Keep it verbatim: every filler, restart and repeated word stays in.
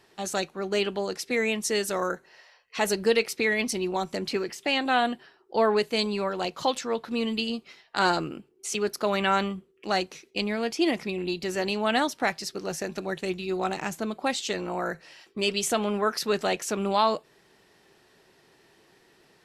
as like relatable experiences or has a good experience and you want them to expand on, or within your like cultural community, um, see what's going on like in your Latina community. Does anyone else practice with less anthem work? They do you want to ask them a question, or maybe someone works with like some Nual